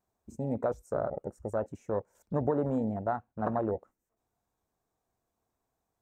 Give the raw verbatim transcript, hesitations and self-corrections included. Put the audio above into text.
с ними кажется, так сказать, еще, ну, более-менее, да, нормалек.